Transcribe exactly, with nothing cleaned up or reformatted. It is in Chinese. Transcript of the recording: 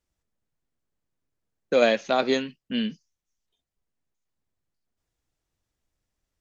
对，沙篇，嗯。